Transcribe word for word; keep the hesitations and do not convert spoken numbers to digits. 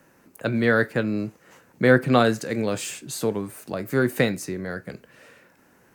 American, Americanized English, sort of like very fancy American.